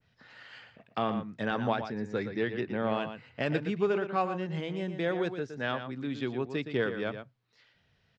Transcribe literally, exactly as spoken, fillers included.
Um, and I'm watching, it's like they're getting her on. And the people that are calling in, hang in, bear with us now. If we lose you, we'll take care of you.